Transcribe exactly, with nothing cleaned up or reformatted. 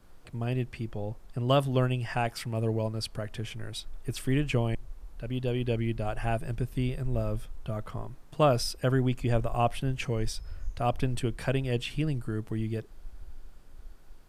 minded people and love learning hacks from other wellness practitioners. It's free to join. w w w dot have empathy and love dot com. Plus, every week you have the option and choice to opt into a cutting-edge healing group where you get